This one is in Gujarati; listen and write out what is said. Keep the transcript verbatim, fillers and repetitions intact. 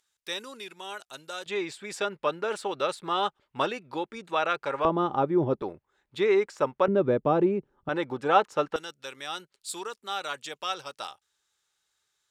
તેનું નિર્માણ અંદાજે ઈસવીસન પંદરસો દસમાં મલિક ગોપી દ્વારા કરવામાં આવ્યું હતું, જે એક સંપન્ન વેપારી અને ગુજરાત સલ્તનત દરમિયાન સુરતના રાજ્યપાલ હતા.